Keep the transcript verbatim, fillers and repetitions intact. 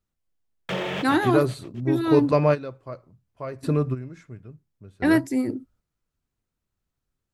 Yani o Biraz bu güzel. kodlamayla Py- Python'ı duymuş muydun mesela? Evet,